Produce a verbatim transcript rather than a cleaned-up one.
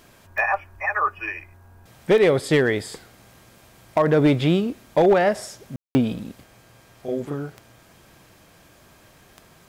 Ask Energy. Video series. R W G O S B. Over.